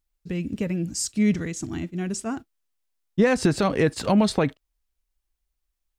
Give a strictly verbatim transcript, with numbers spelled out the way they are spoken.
be getting skewed recently. Have you noticed that? Yes, it's it's almost like